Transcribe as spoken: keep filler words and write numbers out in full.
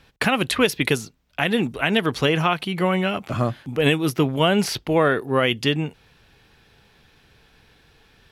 kind of a twist because I didn't, I never played hockey growing up, uh-huh. but it was the one sport where I didn't